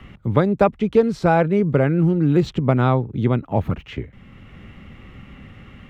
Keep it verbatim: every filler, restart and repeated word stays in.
وَنہِ تپٹہٕ کٮ۪ن سارنٕے بریٚنڑن ہُنٛد لسٹ بناو یِمَن آفر چھِ۔